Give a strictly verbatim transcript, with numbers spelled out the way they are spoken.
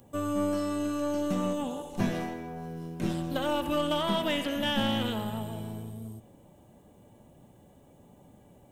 Love will always love.